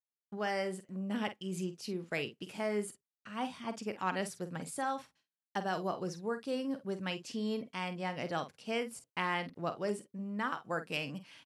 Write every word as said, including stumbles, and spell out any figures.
was not easy to write because I had to get honest with myself about what was working with my teen and young adult kids and what was not working.